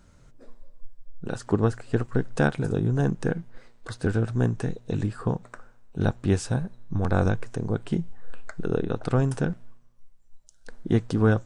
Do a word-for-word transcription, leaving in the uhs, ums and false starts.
las curvas que quiero proyectar, le doy un enter, posteriormente elijo la pieza morada que tengo aquí, le doy otro enter y aquí voy a